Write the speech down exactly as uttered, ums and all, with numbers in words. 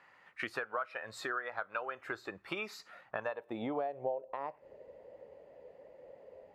She said Russia and Syria have no interest in peace, and that if the U N won't act